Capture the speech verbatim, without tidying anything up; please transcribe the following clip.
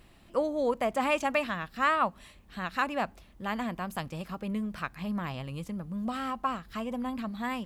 โอ้โหแต่จะให้ฉันไปหาข้าวหาข้าวที่แบบร้านอาหารตามสั่งจะให้เขาไปนึ่งผักให้ใหม่อะไรเงี้ยฉันแบบมึงบ้าป่ะใครก็จะนั่งทำให้